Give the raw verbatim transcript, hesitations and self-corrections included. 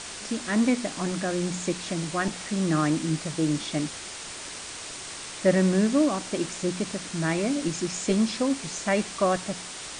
Under the ongoing Section one thirty-nine intervention, the removal of the executive mayor is essential to safeguard the